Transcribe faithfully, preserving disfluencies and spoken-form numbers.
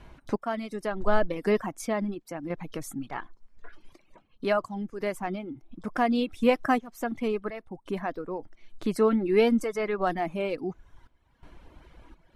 북한의 주장과 맥을 같이 하는 입장을 밝혔습니다. 이어 공 부대사는 북한이 비핵화 협상 테이블에 복귀하도록 기존 유엔 제재를 완화해 우